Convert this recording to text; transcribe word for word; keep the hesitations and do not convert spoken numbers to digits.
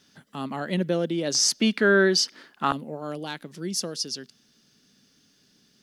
um, our inability as speakers, um, or our lack of resources or